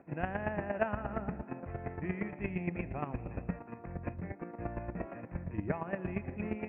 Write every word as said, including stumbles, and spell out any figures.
nära ut i min famn. Jag är lycklig